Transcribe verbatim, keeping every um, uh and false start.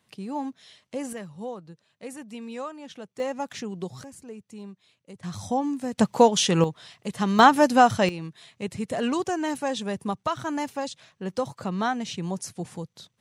קיום, איזה הוד, איזה דמיון יש לטבע כשהוא דוחס לעתים את החום ואת הקור שלו, את המוות והחיים, את התעלות הנפש ואת מפח הנפש לתוך כמה נשימות צפופות.